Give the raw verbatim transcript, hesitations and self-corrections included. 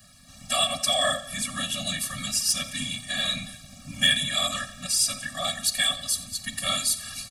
Donatar, he's originally from Mississippi, and many other Mississippi writers, countless ones, because